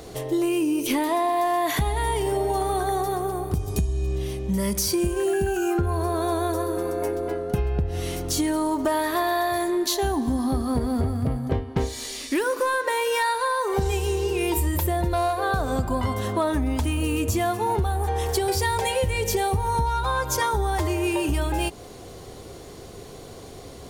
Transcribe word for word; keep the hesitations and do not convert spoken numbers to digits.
离开我，那寂寞就伴着我。如果没有你，日子怎么过？往日的旧梦，就像你的旧我，叫我理由你。